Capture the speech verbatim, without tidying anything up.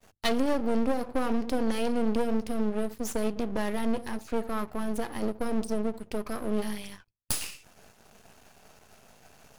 aliyegundua kuwa mto Nile ndio mto mrefu zaidi barani Afrika wa kwanza alikuwa mzungu kutoka Ulaya.